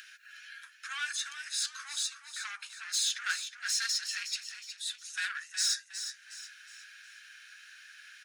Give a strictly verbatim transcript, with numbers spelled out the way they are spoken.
Prior to this, crossing Carquinez Strait necessitated the use of ferries.